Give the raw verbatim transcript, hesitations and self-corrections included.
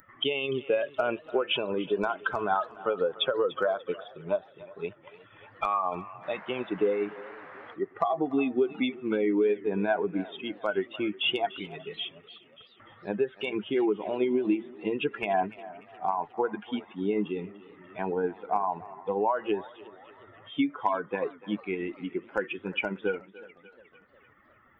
games that unfortunately did not come out for the TurboGrafx domestically. Um, that game today you probably would be familiar with, and that would be Street Fighter two Champion Edition. Now this game here was only released in Japan uh, for the P C Engine, and was um, the largest cue card that you could you could purchase in terms of